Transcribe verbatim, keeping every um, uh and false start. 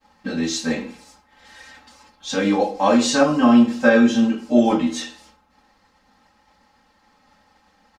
of this thing. So your I S O nine thousand audit